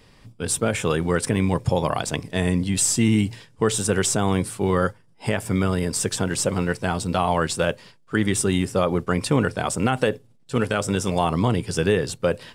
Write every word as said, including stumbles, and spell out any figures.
especially, where it's getting more polarizing. And you see horses that are selling for half a million, six hundred, seven hundred thousand dollars that previously you thought would bring two hundred thousand. Not that two hundred thousand isn't a lot of money, because it is, but